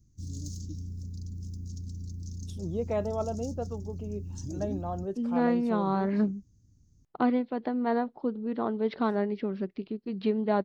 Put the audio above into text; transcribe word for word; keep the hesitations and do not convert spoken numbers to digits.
ये कहने वाला नहीं था तुमको कि नहीं नॉनवेज खाना ही नहीं छोड़ दो। यार, अरे पता है, मैं ना खुद भी नॉनवेज खाना नहीं छोड़ सकती क्योंकि जिम जा